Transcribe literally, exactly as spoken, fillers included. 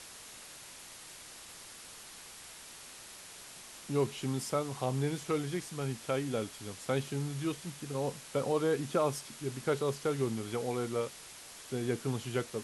Yok, şimdi sen hamleni söyleyeceksin, ben hikayeyi ilerleteceğim. Sen şimdi diyorsun ki ben, o- ben oraya iki asker, birkaç asker göndereceğim. Orayla işte yakınlaşacaklar.